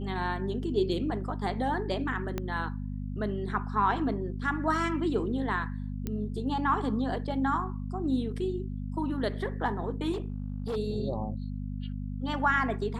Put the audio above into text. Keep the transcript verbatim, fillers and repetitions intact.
à, những cái địa điểm mình có thể đến để mà mình à, mình học hỏi, mình tham quan. Ví dụ như là chị nghe nói hình như ở trên đó có nhiều cái khu du lịch rất là nổi tiếng, thì nghe qua là chị